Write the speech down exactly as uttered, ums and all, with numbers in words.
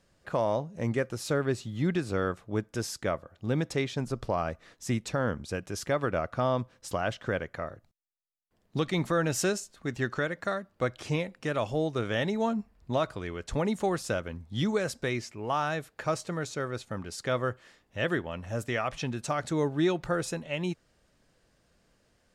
Call and get the service you deserve with Discover. Limitations apply. See terms at discover.com slash credit card. Looking for an assist with your credit card but can't get a hold of anyone? Luckily, with twenty-four seven U S-based live customer service from Discover, everyone has the option to talk to a real person any